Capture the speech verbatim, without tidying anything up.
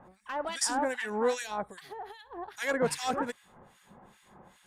I went this up. This is going to be really awkward. I got to go talk to the...